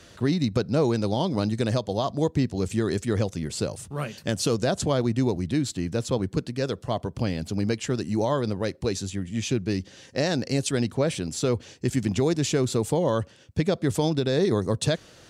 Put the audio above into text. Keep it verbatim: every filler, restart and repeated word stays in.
greedy. But no, in the long run, you're going to help a lot more people if you're if you're healthy yourself. Right. And so that's why we do what we do, Steve. That's why we put together proper plans and we make sure that you are in the right places you, you should be and answer any questions. So if you've enjoyed the show so far, pick up your phone today or, or text